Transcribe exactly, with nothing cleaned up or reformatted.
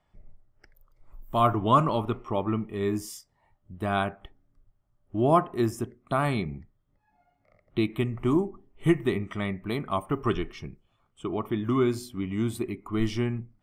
Part one of the problem is that what is the time taken to hit the inclined plane after projection? So what we'll do is we'll use the equation